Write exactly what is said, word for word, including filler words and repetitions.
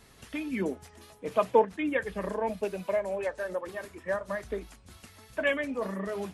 esta tortilla que se rompe temprano hoy acá en la mañana y que se arma este tremendo revoltillo.